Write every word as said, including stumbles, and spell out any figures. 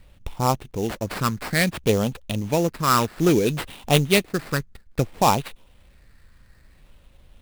particles of some transparent and volatile fluids, and yet reflect the white